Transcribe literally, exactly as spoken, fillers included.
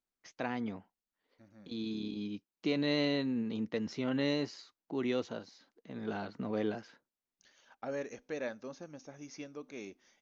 extraño Ujú. y tienen intenciones curiosas en las novelas. A ver, espera, entonces me estás diciendo que